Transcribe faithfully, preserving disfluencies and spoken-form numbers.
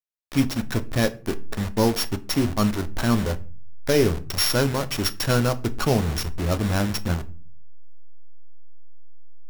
Kitty Coquette, that convulsed the two-hundred-pounder, failed to so much as turn up the corners of the other man's mouth.